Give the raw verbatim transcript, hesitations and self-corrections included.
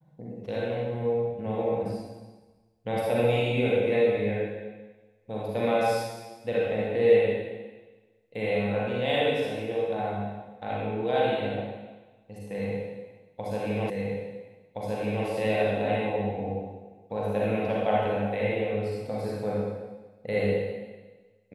Ya no, no, es- no está muy divertida mi vida. Me gusta más de repente eh, ahorrar dinero y salir a, a algún lugar y ya, este, o salir, no sé, o salir, no sé, al playa o, o, o estar en otra parte de la feria o algo así. Entonces, pues, eh,